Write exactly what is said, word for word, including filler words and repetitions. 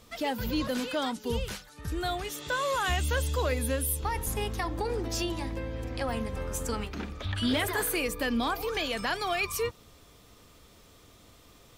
Que a vida no campo não está lá essas coisas. Pode ser que algum dia eu ainda me acostume. Nesta sexta, nove e meia da noite...